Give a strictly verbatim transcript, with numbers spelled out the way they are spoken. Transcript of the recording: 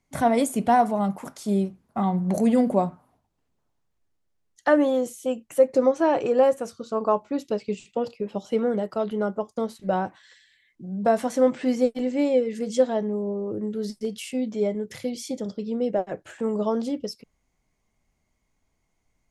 Travailler, c'est pas avoir un cours qui est un brouillon, quoi. Ah, mais c'est exactement ça. Et là, ça se ressent encore plus parce que je pense que forcément, on accorde une importance bah, bah, forcément plus élevée, je veux dire, à nos, nos études et à notre réussite, entre guillemets, bah, plus on grandit parce que